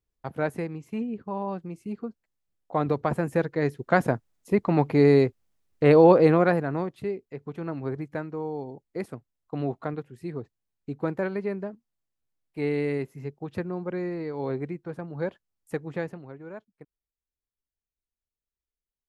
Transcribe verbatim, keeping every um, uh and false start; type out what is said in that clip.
La frase de mis hijos, mis hijos, cuando pasan cerca de su casa, ¿sí? Como que eh, o en horas de la noche escucha una mujer gritando eso, como buscando a sus hijos. Y cuenta la leyenda que si se escucha el nombre o el grito de esa mujer, se escucha a esa mujer llorar, que